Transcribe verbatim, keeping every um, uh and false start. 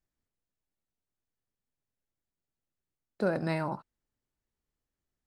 对，没有。